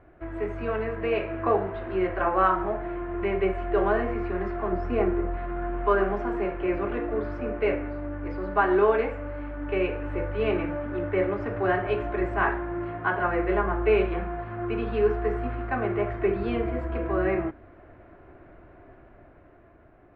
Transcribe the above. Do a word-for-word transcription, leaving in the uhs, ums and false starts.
Sesiones de coach y de trabajo, de, de toma de decisiones conscientes, podemos hacer que esos recursos internos, esos valores que se tienen internos, se puedan expresar a través de la materia, dirigido específicamente a experiencias que podemos